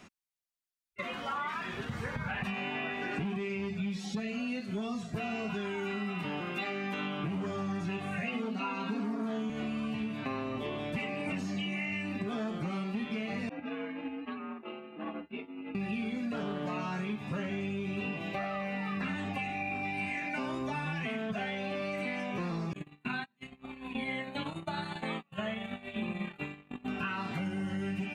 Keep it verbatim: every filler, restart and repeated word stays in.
Who did you say it was, brother? Who was it failed by the rain? Did whiskey and blood run together? Didn't hear nobody pray. I didn't hear nobody pray. I didn't hear nobody pray. I heard it